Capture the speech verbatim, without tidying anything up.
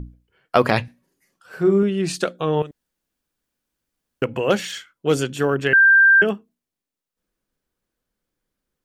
Okay. Who used to own the Bush? Was it George A.